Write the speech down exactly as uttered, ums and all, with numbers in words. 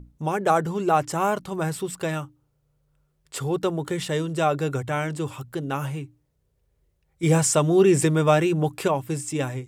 मां ॾाढो लाचार थो महसूसु कयां, छो त मूंखे शयुनि जा अघ घटाइण जो हक़ नाहे। इहा समूरी ज़िमेवारी मुख्य आफ़ीस जी आहे।